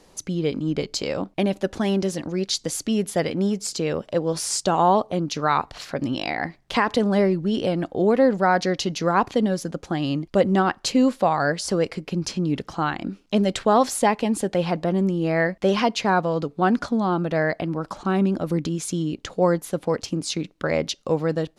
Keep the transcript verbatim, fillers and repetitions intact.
speed it needed to. And if the plane doesn't reach the speeds that it needs to, it will stall and drop from the air. Captain Larry Wheaton ordered Roger to drop the nose of the plane, but not too far so it could continue to climb. In the twelve seconds that they had been in the air, they had traveled one kilometer and were climbing over D C towards the fourteenth Street Bridge over the